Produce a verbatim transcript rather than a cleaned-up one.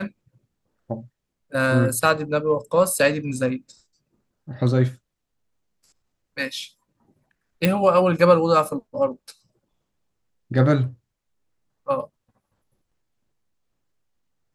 آه مم. سعد بن أبي وقاص، سعيد بن زيد. حذيفة. ماشي. إيه هو أول جبل وضع في الأرض؟ جبل. اه.